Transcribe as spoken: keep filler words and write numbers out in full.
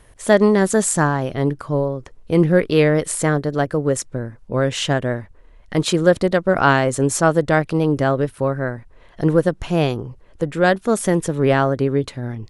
sudden as a sigh and cold. In her ear it sounded like a whisper or a shudder, and she lifted up her eyes and saw the darkening dell before her, and with a pang the dreadful sense of reality returned.